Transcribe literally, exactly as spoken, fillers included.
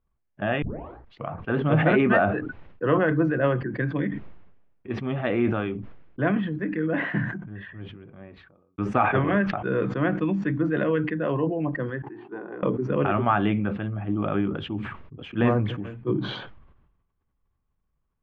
ايوه صح. طب اسمه ايه بس انا الحقيقي سمعت بقى؟ ربع الجزء الاول كده كان اسمه ايه؟ اسمه ايه الحقيقي طيب؟ لا مش هفتكر بقى. مش مش ماشي خلاص، بس صح برضه سمعت صح. سمعت نص الجزء الاول كده او ربعه، ما كملتش لا، او الجزء الاول حرام الجزء. عليك، ده فيلم حلو قوي، يبقى شوفه، يبقى شو- ما لازم تشوفه. كملتوش.